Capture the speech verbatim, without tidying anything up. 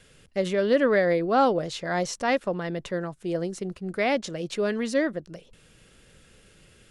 As your literary well-wisher, I stifle my maternal feelings and congratulate you unreservedly.